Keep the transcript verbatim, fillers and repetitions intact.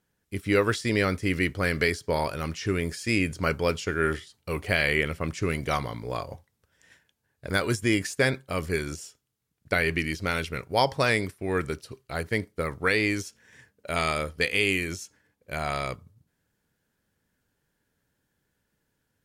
If you ever see me on T V playing baseball and I'm chewing seeds, my blood sugar's okay. And if I'm chewing gum, I'm low. And that was the extent of his diabetes management while playing for the, I think the Rays, uh, the A's, uh,